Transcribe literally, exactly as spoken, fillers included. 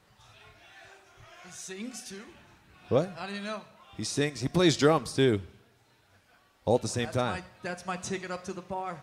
He sings too? What? How do you know? He sings. He plays drums too. All at the same that's time. My, that's my ticket up to the bar.